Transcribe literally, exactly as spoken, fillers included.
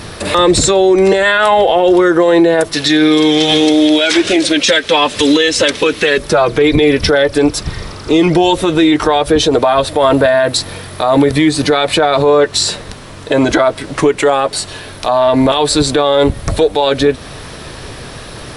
Um, so now all we're going to have to do, everything's been checked off the list. I put that uh, Baitmate attractant in both of the crawfish and the biospawn bags. Um, we've used the drop shot hooks and the drop put drops. Um, mouse is done, football jig.